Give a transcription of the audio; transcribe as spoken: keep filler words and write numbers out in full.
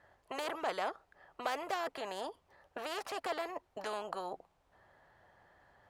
Nirmala, Mandakini, వీచికలన్ దూంగు.